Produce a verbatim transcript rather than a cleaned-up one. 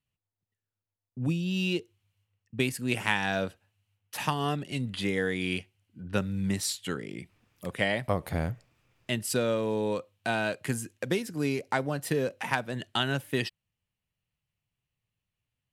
we basically have Tom and Jerry, the mystery. Okay. Okay. And so, uh, because basically, I want to have an unofficial